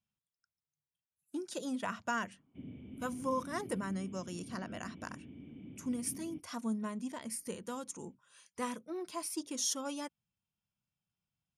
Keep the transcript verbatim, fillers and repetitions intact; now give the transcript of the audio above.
این که این رهبر و واقعاً به معنای واقعی کلمه رهبر تونسته این توانمندی و استعداد رو در اون کسی که شاید